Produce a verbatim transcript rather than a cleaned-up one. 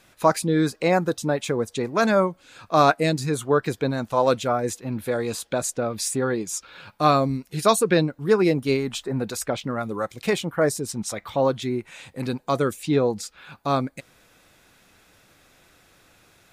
Fox News and The Tonight Show with Jay Leno, uh, and his work has been anthologized in various best of series. Um, he's also been really engaged in the discussion around the replication crisis in psychology and in other fields. Um,